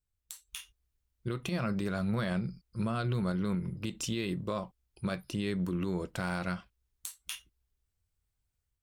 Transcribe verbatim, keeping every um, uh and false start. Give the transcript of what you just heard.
Lutino dyel angwen ma alum alum gitye i bok ma tye bulu otara.